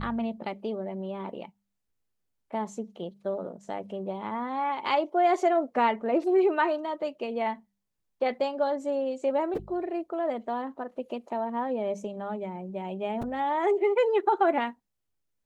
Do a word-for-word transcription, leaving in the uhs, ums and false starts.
administrativo de mi área. Casi que todo. O sea, que ya ahí puede hacer un cálculo. Ahí imagínate que ya, ya tengo, si, si ves mi currículo de todas las partes que he trabajado, ya decir, no, ya, ya, ya es una señora.